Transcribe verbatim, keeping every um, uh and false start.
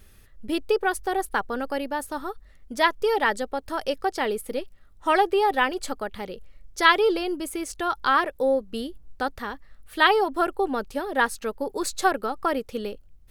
ଭିତ୍ତିପ୍ରସ୍ତର ସ୍ଥାପନ କରିବା ସହ ଜାତୀୟ ରାଜପଥ ଏକଚାଳିଶ ରେ ହଳଦିଆ ରାଣୀଛକଠାରେ ଚାରି ଲେନ୍ ବିଶିଷ୍ଟ ଆର୍ ଓ ବି ତଥା ଫ୍ଲାଏଓଭରକୁ ମଧ୍ୟ ରାଷ୍ଟ୍ରକୁ ଉତ୍ସର୍ଗ କରିଥିଲେ ।